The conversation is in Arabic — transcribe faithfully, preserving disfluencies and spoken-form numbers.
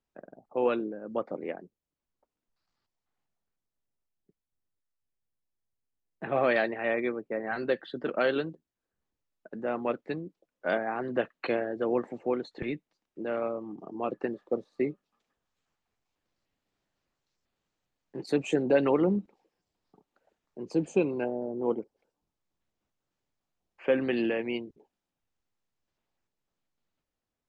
هو البطل يعني. اه يعني هيعجبك، يعني عندك شاتر ايلاند ده مارتن، آه، عندك ذا وولف اوف وول ستريت ده مارتن سكورسي. انسبشن ده نولان. انسبشن نولان. فيلم المين؟